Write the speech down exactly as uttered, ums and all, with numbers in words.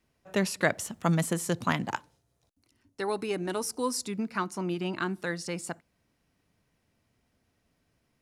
their scripts from Missus Saplanda. There will be a middle school student council meeting on Thursday, September